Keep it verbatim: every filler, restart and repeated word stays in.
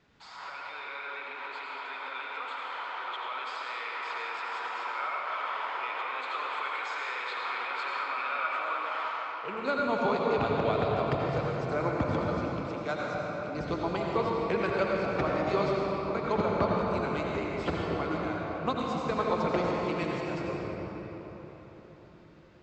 El lugar no fue evacuado, tampoco se registraron personas intoxicadas. En estos momentos, el mercado San Juan de Dios recobra paulatinamente su normalidad. Notisistema con Luis Jiménez Castro.